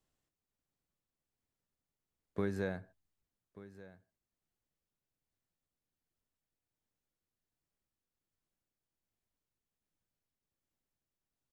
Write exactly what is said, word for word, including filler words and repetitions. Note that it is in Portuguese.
Pois é, pois é.